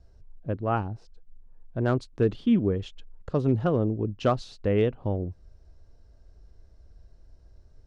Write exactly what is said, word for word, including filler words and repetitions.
at last, announced that he wished Cousin Helen would just stay at home.